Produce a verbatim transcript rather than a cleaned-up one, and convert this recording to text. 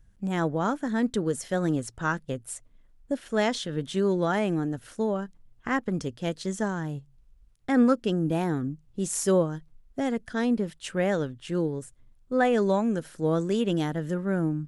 Now, while the hunter was filling his pockets, the flash of a jewel lying on the floor happened to catch his eye. And looking down, he saw that a kind of trail of jewels lay along the floor leading out of the room.